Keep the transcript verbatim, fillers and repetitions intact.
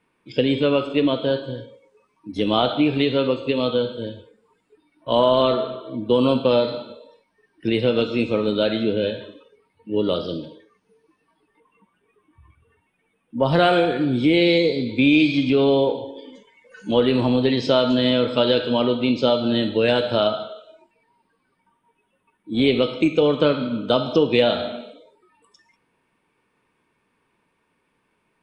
खलीफा वक्त के मातहत है, जमात भी खलीफा वक्त के मातहत है, और दोनों पर खलीफा वक्त की फर्जदारी जो है वो लाज़िम है। बहरहाल ये बीज जो मौलवी मोहम्मद अली साहब ने और ख्वाजा कमालुद्दीन साहब ने बोया था, ये वक्ती तौर पर दब तो गया,